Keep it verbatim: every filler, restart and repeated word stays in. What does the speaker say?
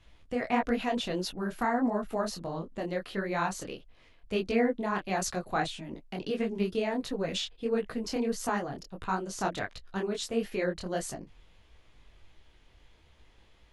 Their apprehensions were far more forcible than their curiosity. They dared not ask a question, and even began to wish he would continue silent upon the subject on which they feared to listen.